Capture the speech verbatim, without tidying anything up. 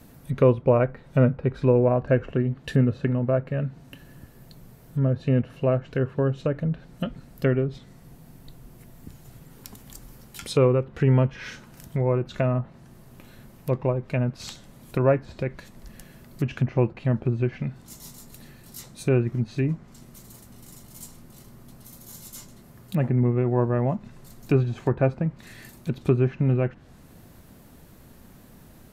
it goes black, and it takes a little while to actually tune the signal back in. You might have seen it flash there for a second. Oh, there it is. So that's pretty much what it's gonna look like, and it's the right stick which controls the camera position. So as you can see, I can move it wherever I want. This is just for testing. Its position is actually